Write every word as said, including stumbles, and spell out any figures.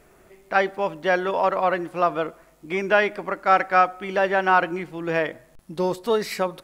Type of yellow और orange flower. गेंदा एक प्रकार का पीला या नारंगी फूल है। दोस्तों इस शब्द